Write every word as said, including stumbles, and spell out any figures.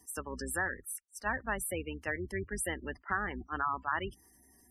Desserts. Start by saving thirty-three percent with Prime on all body